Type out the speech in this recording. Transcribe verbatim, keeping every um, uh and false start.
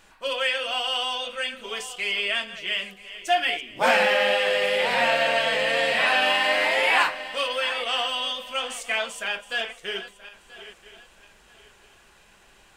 We'll all drink whiskey and gin to me. Way, hey, hey, hey. We'll all throw scouse at the coop.